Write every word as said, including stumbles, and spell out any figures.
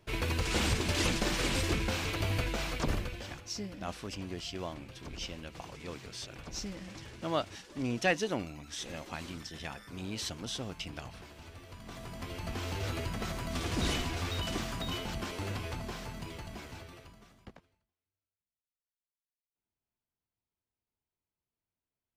是，那父亲就希望祖先的保佑就是了。是。那么你在这种呃环境之下，你什么时候听到？